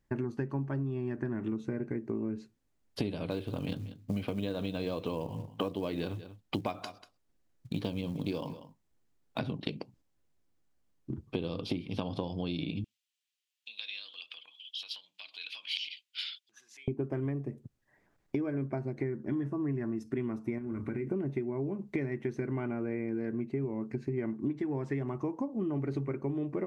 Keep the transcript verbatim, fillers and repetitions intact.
tenerlos de compañía y a tenerlos cerca y todo eso. Sí, la verdad, eso también. En mi familia también había otro Rottweiler, Tupac, y también murió hace un tiempo. Pero sí, estamos todos muy encariñados con los perros, ya son parte de la familia. Sí, totalmente. Igual me pasa que en mi familia mis primas tienen una perrita, una chihuahua, que de hecho es hermana de, de mi chihuahua, que se llama, mi chihuahua se llama Coco, un nombre súper común, pero